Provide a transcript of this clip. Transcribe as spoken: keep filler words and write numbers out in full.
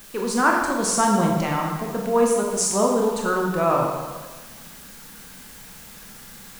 It was not until the sun went down that the boys let the Slow Little Turtle go.